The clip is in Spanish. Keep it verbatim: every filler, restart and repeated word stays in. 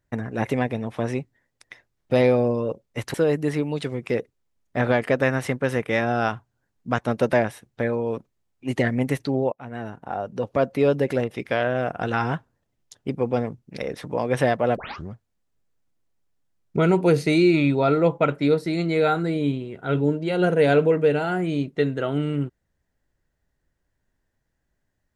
Bueno, lástima que no fue así. Pero esto es decir mucho porque el Real Cartagena siempre se queda bastante atrás. Pero literalmente estuvo a nada, a dos partidos de clasificar a la A. Y pues bueno, eh, supongo que será para la próxima. Bueno, pues sí, igual los partidos siguen llegando y algún día la Real volverá y tendrá un